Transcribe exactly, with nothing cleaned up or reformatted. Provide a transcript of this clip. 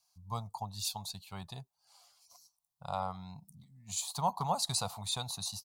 bonnes conditions de sécurité. Euh, justement, comment est-ce que ça fonctionne ce système